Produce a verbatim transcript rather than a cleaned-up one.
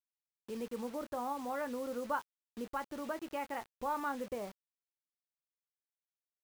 இன்னைக்கு முகூர்த்தம் முழம் நூறு ரூபாய், நீ பத்து ரூபாய்க்கு கேக்குற, போமாங்கிட்டு.